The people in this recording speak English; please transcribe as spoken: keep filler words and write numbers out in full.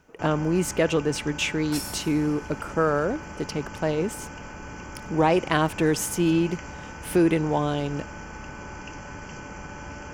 Um, we scheduled this retreat to occur, to take place, right after Seed, Food and Wine